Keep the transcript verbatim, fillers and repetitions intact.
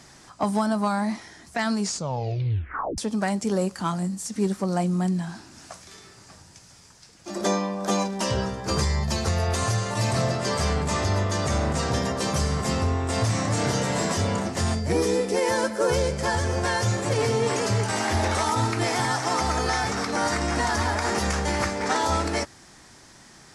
of one of our family songs. It's written by Auntie Leigh Collins, the beautiful Laimana.